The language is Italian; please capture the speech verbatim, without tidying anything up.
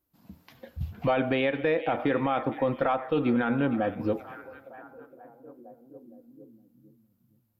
Valverde ha firmato un contratto di un anno e mezzo.